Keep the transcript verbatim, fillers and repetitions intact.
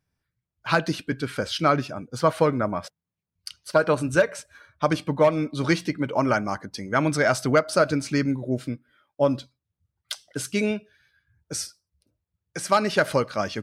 halt dich bitte fest, schnall dich an. Es war folgendermaßen. zweitausendsechs habe ich begonnen so richtig mit Online-Marketing. Wir haben unsere erste Website ins Leben gerufen und es ging, es, es war nicht erfolgreich.